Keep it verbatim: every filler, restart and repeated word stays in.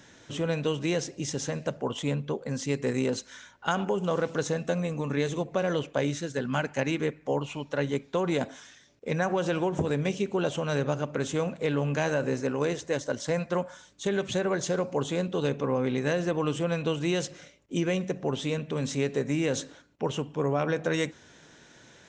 en dos días y sesenta por ciento en siete días. Ambos no representan ningún riesgo para los países del Mar Caribe por su trayectoria. En aguas del Golfo de México, la zona de baja presión elongada desde el oeste hasta el centro, se le observa el cero por ciento de probabilidades de evolución en dos días y veinte por ciento en siete días. Por su probable trayectoria